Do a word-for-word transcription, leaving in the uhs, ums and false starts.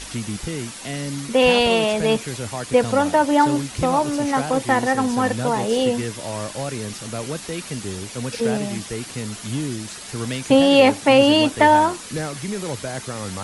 de, de, de pronto había un zombie, una cosa rara, un muerto ahí. Sí, sí, es feíto.